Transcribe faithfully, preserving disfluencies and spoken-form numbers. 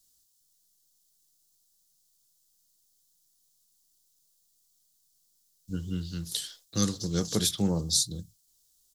うんうんうん。なるほど。やっぱりそうなんですね。